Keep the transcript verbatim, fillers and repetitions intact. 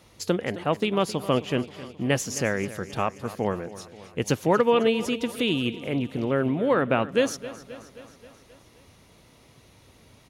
and healthy muscle function necessary for top performance. It's affordable and easy to feed, and you can learn more about this